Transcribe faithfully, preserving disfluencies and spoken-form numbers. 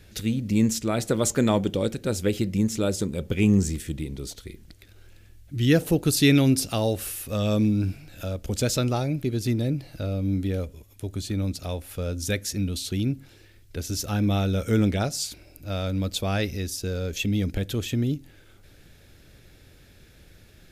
Industriedienstleister. Was genau bedeutet das? Welche Dienstleistung erbringen Sie für die Industrie? Wir fokussieren uns auf ähm, äh, Prozessanlagen, wie wir sie nennen. Ähm, wir fokussieren uns auf äh, sechs Industrien. Das ist einmal äh, Öl und Gas. Äh, Nummer zwei ist äh, Chemie und Petrochemie.